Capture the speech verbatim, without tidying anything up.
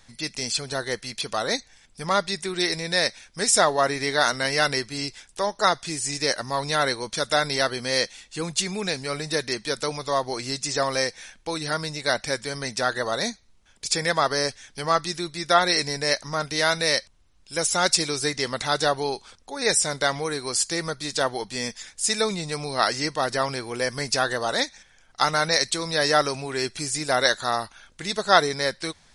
ပြစ်တင်ရှုံချခဲ့ပြီးဖြစ်ပါတယ်။မြန်မာပြည်သူတွေအနေနဲ့မိစ္ဆာဝါဒီတွေကအနိုင်ရနေပြီးသောကဖိစီးတဲ့အမောင်ညတွေကိုဖျက်ဆီးနေရပေမဲ့ယုံကြည်မှုနဲ့မျှော်လင့်ချက်တွေပြတ်သုံးမသွားဖို့အရေးကြီးကြောင်းလည်းပုပ်ရဟန်းမင်းကြီးကထည့်သွင်းမိန့်ကြားခဲ့ပါတယ်။တစ်ချိန်တည်းမှာပဲမြန်မာပြည်သူပြည်သားတွေအနေနဲ့အမှန်တရားနဲ့လက်စားချေလိုစိတ်တွေမထားကြဖို့ကိုယ့်ရဲ့စံတန်မိုးတွေကိုစတေးမပြစ်ကြဖို့အပြင်စီးလုံးညီညွတ်မှုဟာအရေးပါကြောင်းတွေကိုလည်းမိန့်ကြားခဲ့ပါတယ်။အာဏာနဲ့အကျိုးမြတ်ရလိုမှုတွေဖိစီးလာတဲ့အခါပဋိပက္ခတွေနဲ့